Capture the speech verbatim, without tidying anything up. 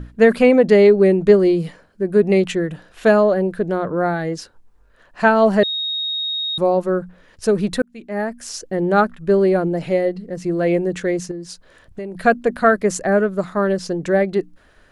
There came a day when Billy, the good-natured, fell and could not rise. Hal had a revolver, so he took the axe and knocked Billy on the head as he lay in the traces, then cut the carcass out of the harness and dragged it